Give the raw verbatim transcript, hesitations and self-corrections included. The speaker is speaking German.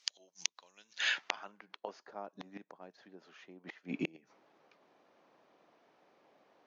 Proben begonnen, behandelt Oskar Lilli bereits wieder so schäbig wie eh.